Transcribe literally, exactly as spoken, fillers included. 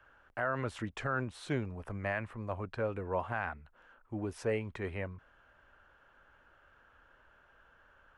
Aramis returned soon with a man from the Hôtel de Rohan, who was saying to him,